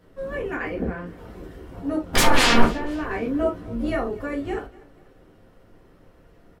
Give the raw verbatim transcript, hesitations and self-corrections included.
หลายค่ะนกกาก็หลายนกเหยี่ยวก็เยอะ